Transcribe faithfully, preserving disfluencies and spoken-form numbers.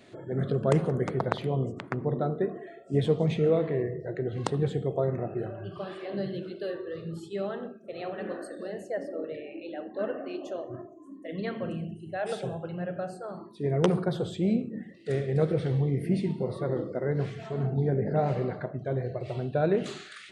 de nuestro país con vegetación importante, y eso conlleva que, a que los incendios se propaguen rápidamente. Y considerando el decreto de prohibición, ¿tenía una consecuencia sobre el autor? De hecho, ¿terminan por identificarlo sí. como primer paso? Sí, en algunos casos sí, eh, en otros es muy difícil por ser terrenos y zonas muy alejadas de las capitales departamentales.